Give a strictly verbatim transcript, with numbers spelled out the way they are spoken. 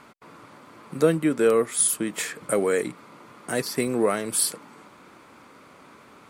Don't you dare switch away. I think rhymes